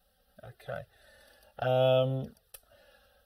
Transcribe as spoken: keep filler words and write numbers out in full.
Okay. Um,